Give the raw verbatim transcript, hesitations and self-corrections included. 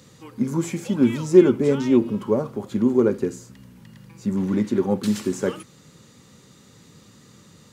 Il vous suffit de viser le P N J au comptoir pour qu'il ouvre la caisse. Si vous voulez qu'il remplisse les sacs